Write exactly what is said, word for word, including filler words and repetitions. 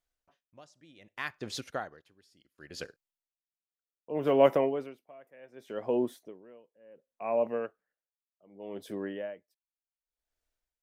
Must be an active subscriber to receive free dessert. Welcome to the Locked On Wizards podcast. It's your host, the real Ed Oliver. I'm going to react